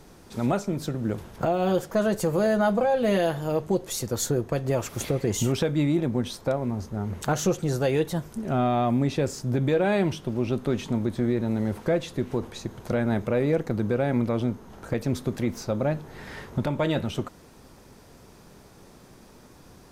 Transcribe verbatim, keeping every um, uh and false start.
На Масленицу люблю. А, скажите, вы набрали подписи-то в свою поддержку сто тысяч? Ну, уж объявили, больше ста у нас, да. А что ж не сдаете? А, мы сейчас добираем, чтобы уже точно быть уверенными в качестве подписи, тройная проверка, добираем, мы должны, хотим сто тридцать собрать. Но там понятно, что